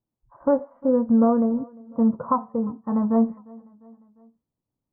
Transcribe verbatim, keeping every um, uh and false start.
First she was moaning, then coughing and eventually